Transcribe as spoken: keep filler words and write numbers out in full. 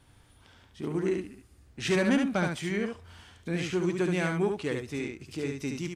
Si vous voulez, j'ai la même peinture. Je peux vous donner un mot qui a été, qui a été dit